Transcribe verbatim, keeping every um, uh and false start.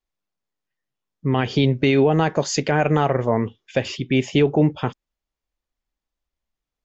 Mae hi'n byw yn agos i Gaernarfon, felly bydd hi o gwmpas.